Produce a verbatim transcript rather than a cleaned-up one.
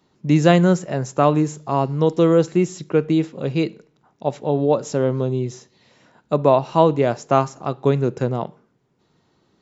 Designers and stylists are notoriously secretive ahead of award ceremonies about how their stars are going to turn out